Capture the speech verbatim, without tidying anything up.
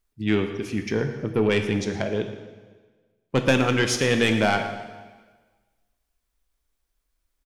view of the future, of the way things are headed. But then understanding that